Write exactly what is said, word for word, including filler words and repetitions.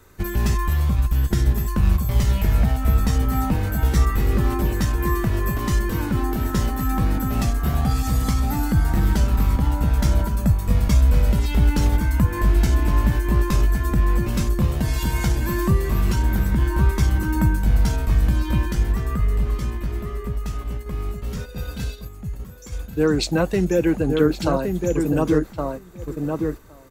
There is nothing better than dirt time with another time with another